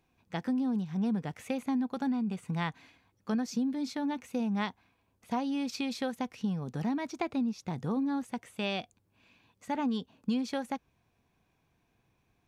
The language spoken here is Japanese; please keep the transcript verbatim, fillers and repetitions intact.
学業に励む学生さんのことなんですが、この新聞小学生が最優秀小作品をドラマ仕立てにした動画を作成。さらに入賞作